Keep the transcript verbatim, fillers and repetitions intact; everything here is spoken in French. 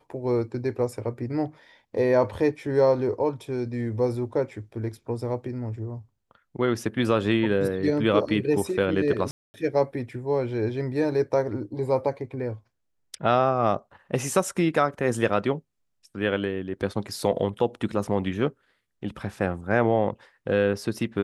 pour euh, te déplacer rapidement. Et après, tu as le hold euh, du bazooka, tu peux l'exploser rapidement, tu vois. Oui, oui, c'est plus agile En plus, il est et un plus peu rapide pour agressif, faire les il est déplacements. très rapide, tu vois. J'ai- J'aime bien les, ta- les attaques éclairs. Ah, et c'est ça ce qui caractérise les radios, c'est-à-dire les, les personnes qui sont en top du classement du jeu. Ils préfèrent vraiment euh, ce type